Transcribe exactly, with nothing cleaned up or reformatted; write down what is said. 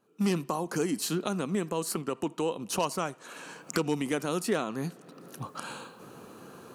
面包可以吃，啊，那面包剩的不多，哇塞，都无物件通食呢。